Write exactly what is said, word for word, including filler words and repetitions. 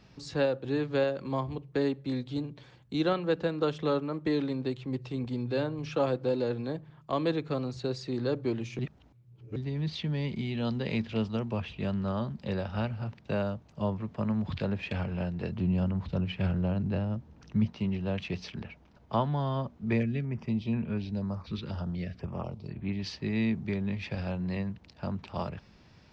Səbri və Mahmud bəy Bilgin İran vətəndaşlarının Berlindəki mitinqindən müşahidələrini Amerikanın səsi ilə bölüşüb. Bildiyimiz kimi İranda etirazlar başlayandan elə hər həftə Avropanın müxtəlif şəhərlərində, dünyanın müxtəlif şəhərlərində mitinglər keçirilir. Amma Berlin mitinginin özünə məxsus əhəmiyyəti vardır. Birisi Berlin şəhərinin həm tarixi